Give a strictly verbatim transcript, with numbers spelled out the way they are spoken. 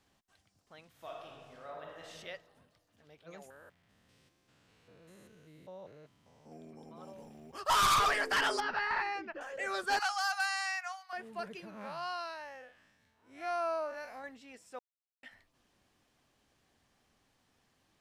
Playing fucking hero into this shit and making it work. Oh, he was at eleven! It was at eleven! Oh my oh fucking my god. god! Yo, that R N G is so